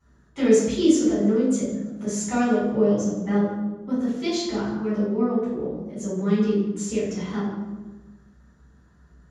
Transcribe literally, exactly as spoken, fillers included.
There is peace with anointed of the scarlet oils of Bel, with the fish god where the whirlpool is a winding stair to hell.